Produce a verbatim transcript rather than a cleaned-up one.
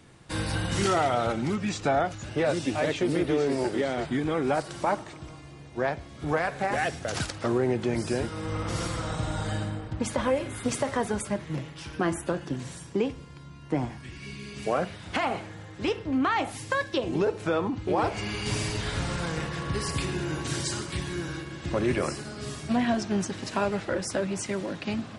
You are a movie star. Yes, movie I should be doing movies. Yeah. You know Rat Pack? Rat? Rat Pack? Rat Pack. A ring-a-ding-ding. Mister Harris, Mister Kazuo sent me my stockings. Lick them. What? Hey, lick my stockings. Lip them? What? What are you doing? My husband's a photographer, so he's here working.